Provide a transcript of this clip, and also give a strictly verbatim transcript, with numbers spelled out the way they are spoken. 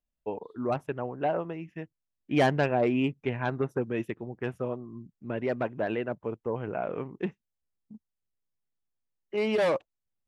lo hacen a un lado, me dice, y andan ahí quejándose, me dice, como que son María Magdalena por todos lados. Y yo,